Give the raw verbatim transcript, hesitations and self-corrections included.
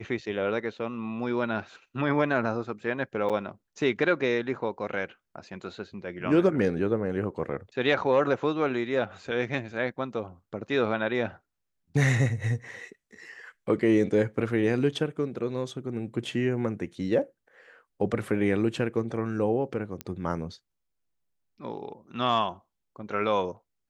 Difícil, la verdad que son muy buenas, muy buenas las dos opciones, pero bueno, sí, creo que elijo correr a ciento sesenta Yo kilómetros. también, yo también elijo correr. ¿Sería jugador de fútbol? Diría, ¿sabes qué? ¿Sabes cuántos partidos ganaría? Ok, entonces, ¿preferirías luchar contra un oso con un cuchillo de mantequilla? ¿O preferirías luchar contra un lobo pero con tus manos? Oh, no, contra el lobo.